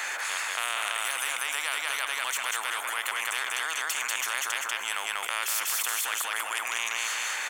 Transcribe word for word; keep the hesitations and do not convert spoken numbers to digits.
yeah, they, they, they, got, they, got, they got much better real quick. I mean, they're, they're the team that drafted, you know, you know uh, superstars like Ray Wayne,